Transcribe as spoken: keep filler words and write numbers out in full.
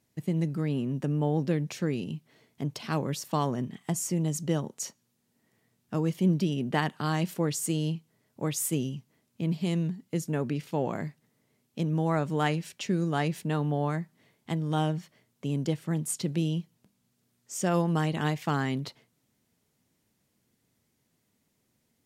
within the green the mouldered tree, and towers fallen as soon as built. Oh, if indeed that I foresee, or see, in him is no before, in more of life true life no more, and love the indifference to be, so might I find